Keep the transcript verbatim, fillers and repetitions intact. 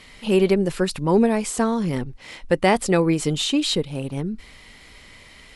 Hated him the first moment I saw him, but that's no reason she should hate him.